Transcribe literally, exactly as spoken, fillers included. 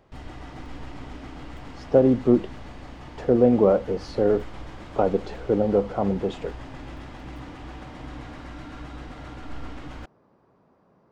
Study Butte Terlingua is served by the Terlingua Common District.